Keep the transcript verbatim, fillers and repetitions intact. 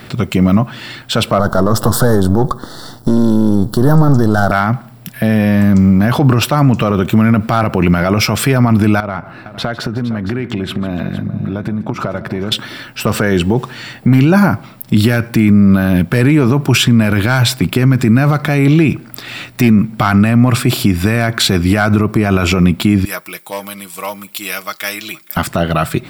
το κείμενο, σας παρακαλώ, στο Facebook. Η κυρία Μανδυλαρά, ε, έχω μπροστά μου τώρα το κείμενο, είναι πάρα πολύ μεγάλο. Σοφία Μανδυλαρά, ψάξτε την με γκρίκλις, με λατινικούς χαρακτήρες στο Facebook. Μιλά για την περίοδο που συνεργάστηκε με την Εύα Καηλή, την πανέμορφη, χυδαία, ξεδιάντροπη, αλαζονική, διαπλεκόμενη, βρώμικη Εύα Καηλή. Αυτά γράφει